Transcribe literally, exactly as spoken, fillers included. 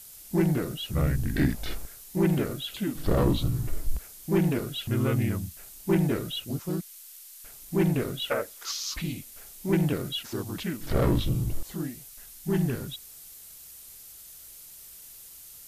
Windows ninety-eight, Windows two thousand, Windows Millennium, Windows Wither, Windows X P, Windows Server two thousand three, Windows